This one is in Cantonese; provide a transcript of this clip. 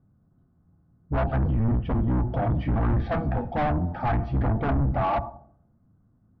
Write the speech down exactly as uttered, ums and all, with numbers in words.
落完雨仲要趕住去新蒲崗太子道東打